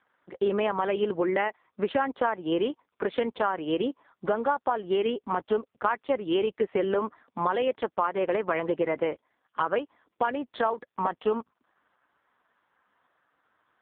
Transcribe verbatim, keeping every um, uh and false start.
இமயமலையில் உள்ள விஷான்சார் ஏரி, பிரிஷன்சார் ஏரி, கங்காபால் ஏரி மற்றும் காட்சர் ஏரிக்கு செல்லும் மலையேற்ற பாதைகளை வழங்குகிறது. அவை பனி ட்ரவுட் மற்றும்